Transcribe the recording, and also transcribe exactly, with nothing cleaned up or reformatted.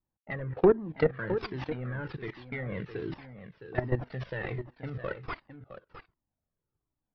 An important difference is the amount of experiences, that is to say, input.